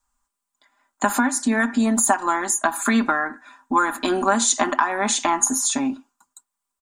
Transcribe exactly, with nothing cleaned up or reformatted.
The first European settlers of Freeburg were of English and Irish ancestry.